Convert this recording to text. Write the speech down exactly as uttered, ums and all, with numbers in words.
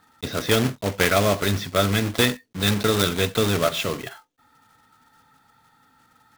La organización operaba principalmente dentro del gueto de Varsovia.